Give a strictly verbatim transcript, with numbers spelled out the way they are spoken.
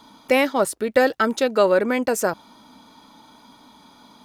तें हॉस्पिटल आमचें गवर्मेंट आसा.